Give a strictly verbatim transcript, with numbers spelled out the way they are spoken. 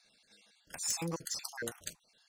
A single player